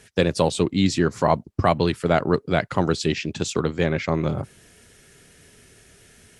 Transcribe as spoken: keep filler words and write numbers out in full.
then it's also easier for probably for that that conversation to sort of vanish on the